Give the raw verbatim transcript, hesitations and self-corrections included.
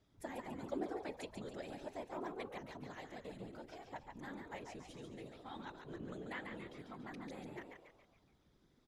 ใจแต่มันก็ไม่ต้องไปจิกมือตัวเองเข้าใจเพราะมันเป็นการทำลายตัวเองมันก็แค่แบบนั่งไปชิวๆในห้องอ่ะเหมือนมึงนั่งอยู่ที่ห้องนั่งเล่น